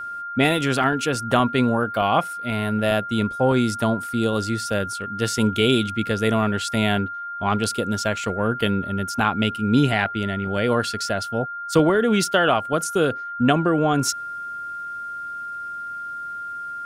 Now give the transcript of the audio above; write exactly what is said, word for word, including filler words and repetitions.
managers aren't just dumping work off, and that the employees don't feel, as you said, sort of disengaged because they don't understand, well, I'm just getting this extra work and, and it's not making me happy in any way or successful. So where do we start off? What's the number one